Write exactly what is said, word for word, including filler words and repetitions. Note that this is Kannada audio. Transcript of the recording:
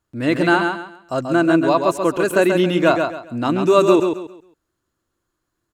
ಮೇಘನಾ, ಅದ್ನ ನಂಗ್ ವಾಪಸ್ ಕೊಟ್ರೆ ಸರಿ ನೀನೀಗ. ನಂದು ಅದು.